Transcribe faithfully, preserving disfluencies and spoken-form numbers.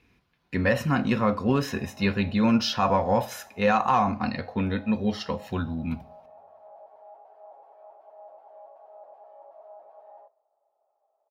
Gemessen an ihrer Größe ist die Region Chabarowsk eher arm an erkundeten Rohstoffvolumen.